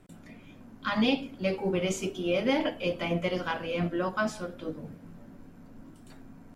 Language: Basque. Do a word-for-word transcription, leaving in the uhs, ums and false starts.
Anek leku bereziki eder eta interesgarrien bloga sortu du.